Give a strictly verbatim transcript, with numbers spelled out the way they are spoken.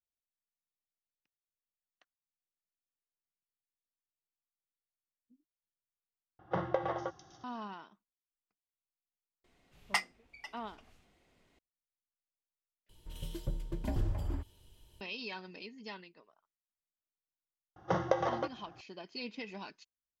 啊，啊，梅一样的梅子酱那个吗？啊，那个好吃的，这个确实好吃。